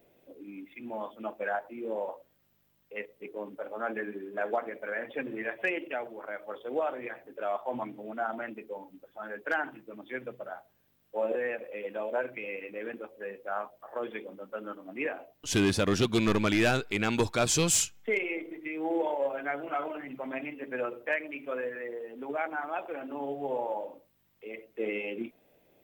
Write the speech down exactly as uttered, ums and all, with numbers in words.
hicimos un operativo este, con personal de la Guardia de Prevención desde la fecha, hubo refuerzo de guardias, se trabajó mancomunadamente con personal del tránsito, ¿no es cierto?, para poder eh, lograr que el evento se desarrolle con total normalidad. ¿Se desarrolló con normalidad en ambos casos? Sí, sí, sí, hubo en algunos, algunos inconvenientes, pero técnicos de, de lugar nada más, pero no hubo este